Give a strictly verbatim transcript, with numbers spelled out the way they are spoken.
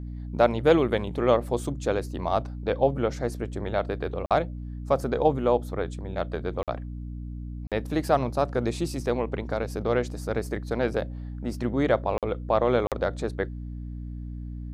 dar nivelul veniturilor a fost sub cel estimat de opt virgulă șaisprezece miliarde de dolari față de opt virgulă optsprezece miliarde de dolari. Netflix a anunțat că deși sistemul prin care se dorește să restricționeze distribuirea parolelor de acces pe